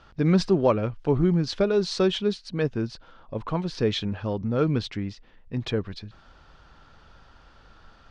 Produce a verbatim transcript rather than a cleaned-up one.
than Mister Waller, for whom his fellow socialists' methods of conversation held no mysteries interpreted.